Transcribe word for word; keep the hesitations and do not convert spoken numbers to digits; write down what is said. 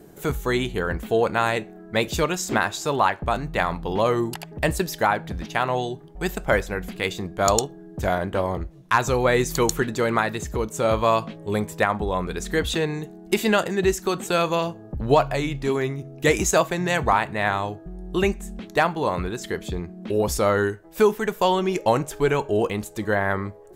for free here in Fortnite, make sure to smash the like button down below and subscribe to the channel with the post notification bell turned on. As always, feel free to join my Discord server, linked down below in the description. If you're not in the Discord server, what are you doing? Get yourself in there right now, linked down below in the description. Also, feel free to follow me on Twitter or Instagram.